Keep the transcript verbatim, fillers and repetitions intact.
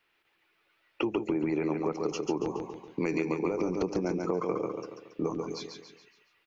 Tuvo que vivir en un cuarto oscuro, medio nublado en Tottenham Court Road, Londres.